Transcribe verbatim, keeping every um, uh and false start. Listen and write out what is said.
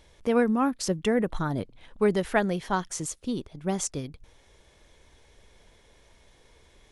There were marks of dirt upon it, where the friendly fox's feet had rested.